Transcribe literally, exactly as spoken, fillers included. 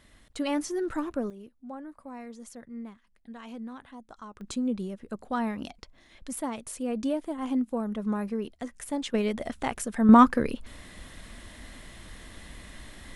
To answer them properly, one requires a certain knack, and I had not had the opportunity of acquiring it. Besides, the idea that I had formed of Marguerite accentuated the effects of her mockery.